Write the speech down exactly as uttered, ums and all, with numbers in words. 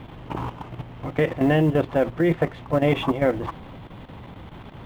Okay, and then just a brief explanation here of this